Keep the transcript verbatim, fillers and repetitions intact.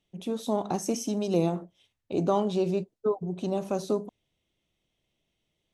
cultures sont assez similaires. Et donc, j'ai vécu au Burkina Faso